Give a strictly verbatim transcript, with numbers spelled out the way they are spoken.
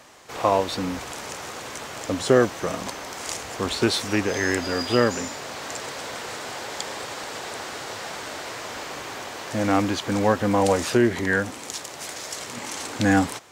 pause and observe from. Of course, this would be the area they're observing. And I've just been working my way through here. Now,